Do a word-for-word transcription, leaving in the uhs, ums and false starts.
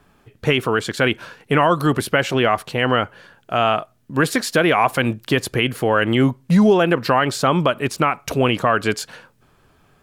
pay for Ristic Study. In our group, especially off camera, uh, Ristic Study often gets paid for, and you you will end up drawing some, but it's not twenty cards. It's